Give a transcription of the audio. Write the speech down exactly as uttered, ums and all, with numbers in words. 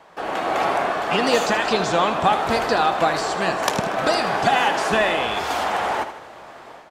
In the attacking zone, puck picked up by Smith. Big pad save.